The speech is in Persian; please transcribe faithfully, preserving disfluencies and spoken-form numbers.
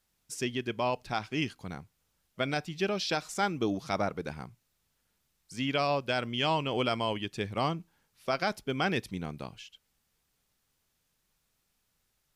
سید باب تحقیق کنم و نتیجه را شخصاً به او خبر بدهم، زیرا در میان علمای تهران فقط به من اطمینان داشت.